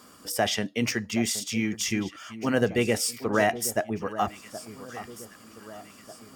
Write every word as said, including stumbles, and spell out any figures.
session introduced you to one of the biggest threats that we were up